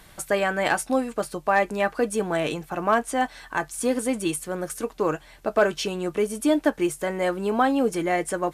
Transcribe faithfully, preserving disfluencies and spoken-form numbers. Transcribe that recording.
На постоянной основе поступает необходимая информация от всех задействованных структур. По поручению президента пристальное внимание уделяется вопросам